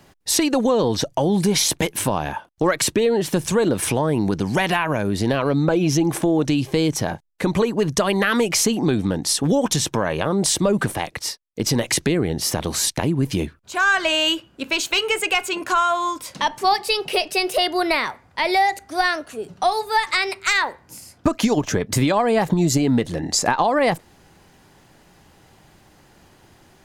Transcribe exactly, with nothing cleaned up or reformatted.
See the world's oldest Spitfire, or experience the thrill of flying with the Red Arrows in our amazing four D theatre, complete with dynamic seat movements, water spray and smoke effects. It's an experience that'll stay with you. Charlie, your fish fingers are getting cold. Approaching kitchen table now. Alert ground crew. Over and out. Book your trip to the R A F Museum Midlands at R A F...